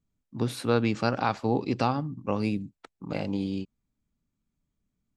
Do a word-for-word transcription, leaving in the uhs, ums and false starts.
بص بقى، بيفرقع في بقي طعم رهيب يعني.